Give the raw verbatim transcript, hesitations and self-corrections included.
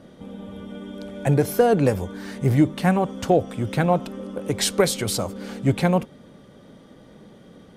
And the third level, if you cannot talk, you cannot express yourself, you cannot